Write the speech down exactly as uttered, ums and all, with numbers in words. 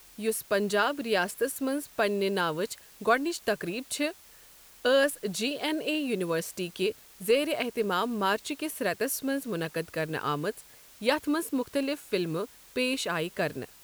یُس پنجاب ریاستس منٛز پننہِ ناوٕچ گۄڈٕنِچ تقریب چھِ، ٲس جی این اے یونیورسٹی کہِ زیر اہتمام مارچ کِس رٮ۪تس منٛز منعقد کرنہٕ آمٕژ یَتھ منٛز مُختٔلِف فلمہٕ پیش آیہِ کرنہٕ۔